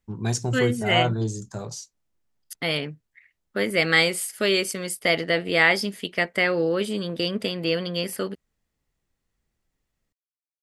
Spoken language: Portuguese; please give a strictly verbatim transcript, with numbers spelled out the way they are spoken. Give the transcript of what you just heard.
mais Pois é, confortáveis e tal. é. Pois é, mas foi esse o mistério da viagem, fica até hoje, ninguém entendeu, ninguém soube